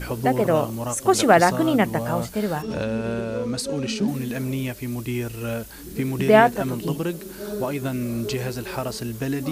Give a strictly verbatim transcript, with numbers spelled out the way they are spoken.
だけど少しは楽になった顔してるわ。出会った時